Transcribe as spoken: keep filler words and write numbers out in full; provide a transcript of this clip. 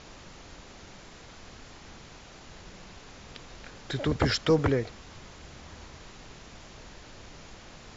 Ты тупишь что, блядь?